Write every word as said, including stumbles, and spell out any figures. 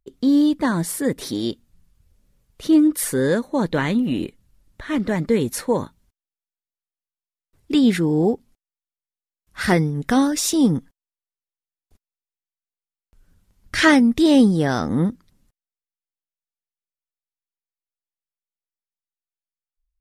一到四题，听词或短语，判断对错。例如，很高兴，看电影。